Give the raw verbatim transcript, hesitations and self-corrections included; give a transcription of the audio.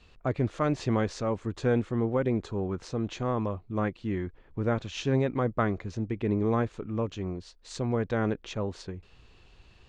I can fancy myself returned from a wedding tour with some charmer like you, without a shilling at my banker's, and beginning life at lodgings somewhere down at Chelsea.